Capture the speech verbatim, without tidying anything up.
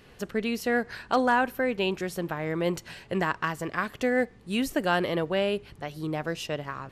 The producer allowed for a dangerous environment, and that as an actor, used the gun in a way that he never should have.